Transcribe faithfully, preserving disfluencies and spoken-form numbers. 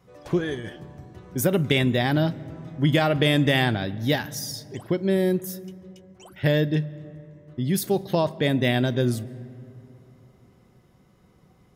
Is that a bandana? We got a bandana. Yes. Equipment. Head. A useful cloth bandana that is